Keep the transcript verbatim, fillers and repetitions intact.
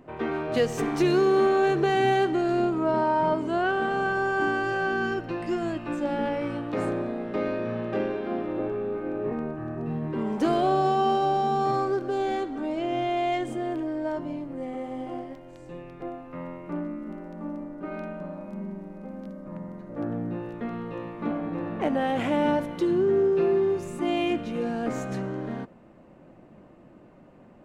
Just to remember all the good times and all the memories and lovingness. And I have to say just